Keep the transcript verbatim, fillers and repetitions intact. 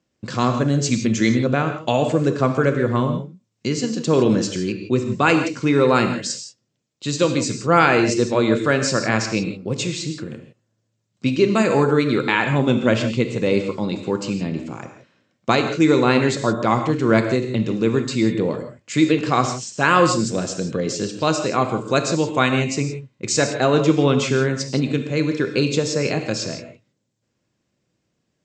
confidence you've been dreaming about, all from the comfort of your home, isn't a total mystery with Byte clear aligners. Just don't be surprised if all your friends start asking, what's your secret? Begin by ordering your at-home impression kit today for only fourteen ninety-five. Byte clear aligners are doctor-directed and delivered to your door. Treatment costs thousands less than braces, plus they offer flexible financing, accept eligible insurance, and you can pay with your H S A F S A.